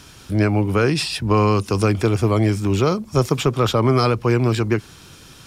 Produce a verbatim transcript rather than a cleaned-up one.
nie mógł wejść, bo to zainteresowanie jest duże, za co przepraszamy, no ale pojemność obiektu